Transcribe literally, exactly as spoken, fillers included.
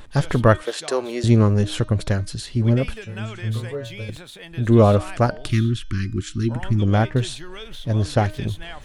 After breakfast, still musing on the circumstances, he went upstairs and over his bed and drew out a flat canvas bag which lay between the mattress and the sacking.